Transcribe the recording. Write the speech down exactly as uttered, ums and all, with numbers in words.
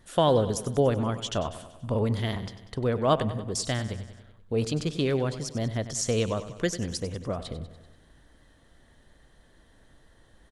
followed as the boy marched off, bow in hand, to where Robin Hood was standing, waiting to hear what his men had to say about the prisoners they had brought in.